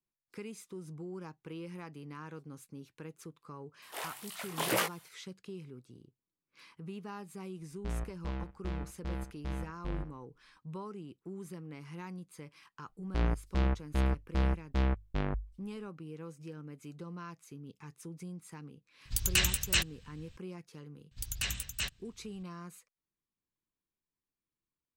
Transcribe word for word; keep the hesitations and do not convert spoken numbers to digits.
Kristus búra priehrady národnostných predsudkov a učí milovať všetkých ľudí. Vyvádza ich z úzkeho okruhu sebeckých záujmov, borí územné hranice a umelé spoločenské priehrady. Nerobí rozdiel medzi domácimi a cudzincami, priateľmi a nepriateľmi. Učí nás,